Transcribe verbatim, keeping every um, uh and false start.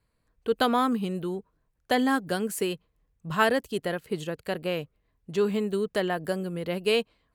تو تمام ہندو تلہ گنگ سے بھارت کی طرف ہجرت کر گئے جو ہندو تلہ گنگ میں رہ گئے۔